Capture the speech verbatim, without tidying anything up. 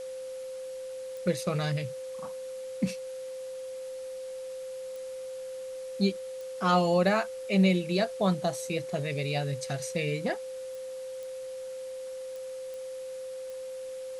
personaje. Y ahora, en el día, ¿cuántas siestas debería de echarse ella?